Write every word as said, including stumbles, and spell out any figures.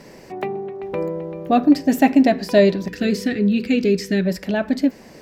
Welcome to the second episode of the Closer and U K Data Service Collaborative.